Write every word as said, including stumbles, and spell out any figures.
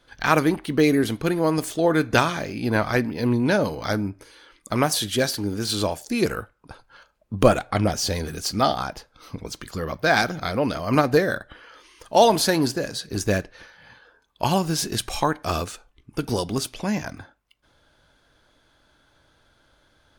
out of incubators and putting them on the floor to die. You know, I, I mean, no, I'm, I'm not suggesting that this is all theater, but I'm not saying that it's not. Let's be clear about that. I don't know. I'm not there. All I'm saying is this, is that all of this is part of the globalist plan.